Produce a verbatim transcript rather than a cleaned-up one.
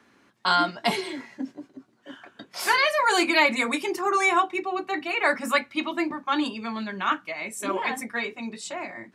Um, that is a really good idea. We can totally help people with their gaydar, because, like, people think we're funny even when they're not gay, so yeah. It's a great thing to share.